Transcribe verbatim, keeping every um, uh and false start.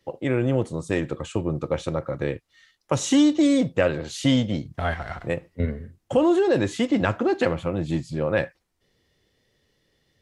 いろいろ荷物の整理とか処分とかした中で、やっぱ シーディー ってあるじゃないですか、シーディー。はいはいはい。ね。うん、このじゅうねんで シーディー なくなっちゃいましたよね、事実上ね。